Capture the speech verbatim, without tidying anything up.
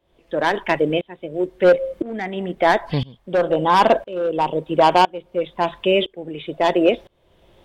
electoral, que a més ha sigut per unanimitat, d'ordenar eh, la retirada d'aquestes tasques publicitàries